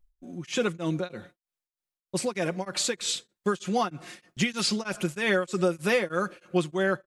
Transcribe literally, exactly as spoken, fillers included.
should have known better. Let's look at it. Mark six, verse one. Jesus left there, so the there was where